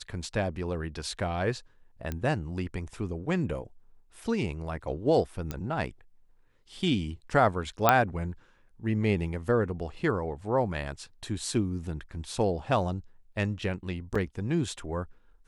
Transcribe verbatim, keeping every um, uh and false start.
constabulary disguise, and then leaping through the window, fleeing like a wolf in the night. He, Travers Gladwin, remaining a veritable hero of romance to soothe and console Helen and gently break the news to her